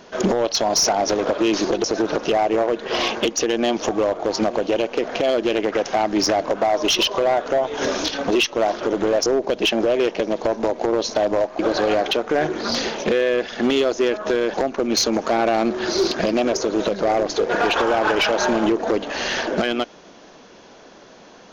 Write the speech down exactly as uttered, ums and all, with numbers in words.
nyolcvan százaléka végig az utat járja, hogy egyszerűen nem foglalkoznak a gyerekekkel, a gyerekeket rábízzák a bázisiskolákra, az iskolák körülbelül lesz ókat, és amikor elérkeznek abba a korosztályba, akkor igazolják csak le. Mi azért kompromisszumok árán nem ezt az utat választottuk, és továbbra is azt mondjuk, hogy nagyon